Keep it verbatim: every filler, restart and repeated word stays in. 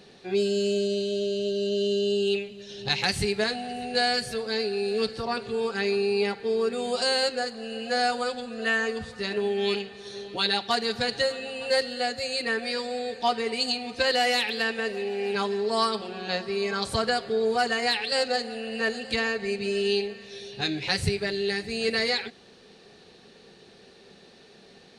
أحسب الناس أن يتركوا أن يقولوا آمنا وهم لا يفتنون ولقد فتنا الذين من قبلهم فليعلمن الله الذين صدقوا وليعلمن الكاذبين أم حسب الذين يعملون